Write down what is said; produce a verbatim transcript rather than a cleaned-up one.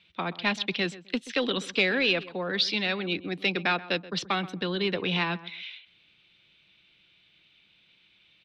podcast because it's a little scary, of course, you know, when you when think about the responsibility that we have.